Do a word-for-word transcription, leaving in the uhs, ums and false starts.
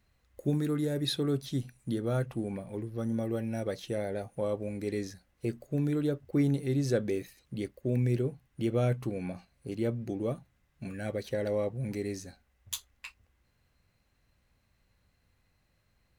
Kkuumiro lya bisolo ki lye baatuuma oluvannyuma lwa Nnaabakyala wa Bungereza? Ekkuumiro lya Queen Elizabeth lye kkuumiro lye baatuuma eryabbulwa mu Nnaabakyala wa Bungereza.